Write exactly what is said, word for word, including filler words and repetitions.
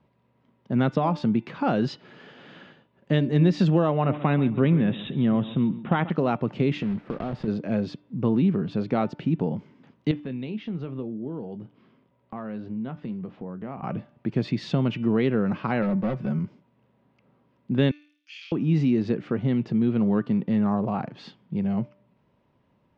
And that's awesome because, and, and this is where I want to finally bring this, you know, some practical application for us as, as believers, as God's people. If the nations of the world are as nothing before God because he's so much greater and higher above them, then how easy is it for him to move and work in, in our lives, you know?